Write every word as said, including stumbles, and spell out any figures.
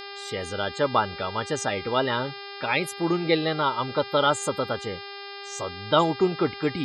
शेजराच्या बांदकामाच्या सायटवाल्यांक कांयच पडून गेल्लें ना आमकां तरास जाता ताचे. सद्दां उठून कटकटी.